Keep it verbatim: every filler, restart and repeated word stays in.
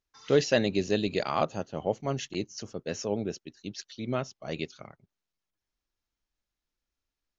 Durch seine gesellige Art hat Herr Hoffmann stets zur Verbesserung des Betriebsklimas beigetragen.